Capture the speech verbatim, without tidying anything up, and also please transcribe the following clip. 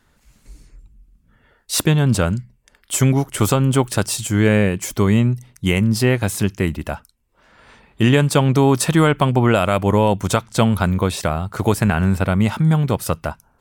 십여 년 전 중국 조선족 자치주의 주도인 옌지에 갔을 때 일이다. 일 년 정도 체류할 방법을 알아보러 무작정 간 것이라 그곳엔 아는 사람이 한 명도 없었다.